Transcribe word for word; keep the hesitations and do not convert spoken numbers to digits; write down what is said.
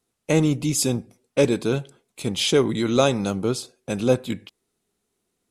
Any decent editor can show you line numbers and let you